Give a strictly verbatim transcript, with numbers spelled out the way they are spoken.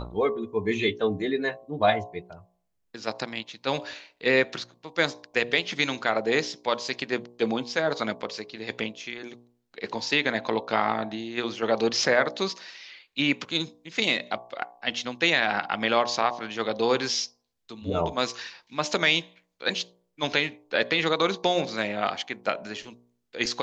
pelo que eu vejo o jeitão dele, né? Não vai respeitar. Exatamente. Então, é, por isso que eu penso, de repente, vindo um cara desse, pode ser que dê, dê muito certo, né? Pode ser que, de repente, ele consiga, né, colocar ali os jogadores certos. E, porque, enfim, a, a gente não tem a, a melhor safra de jogadores do mundo, mas, mas também a gente não tem, tem jogadores bons, né? Acho que dá, deixa um,